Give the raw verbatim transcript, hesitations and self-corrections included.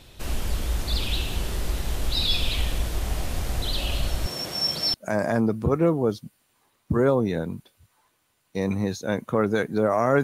And the Buddha was brilliant in his, of course, there, there are